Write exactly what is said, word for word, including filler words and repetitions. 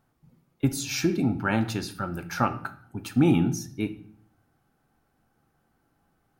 It's shooting branches from the trunk, which means it